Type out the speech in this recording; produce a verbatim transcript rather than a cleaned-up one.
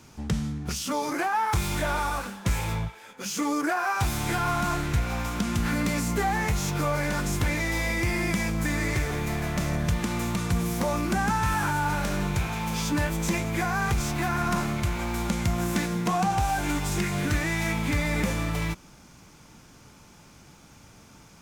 Журавка, журавка, гніздечко, як світи, вона ж не втікачка від болю ці крики.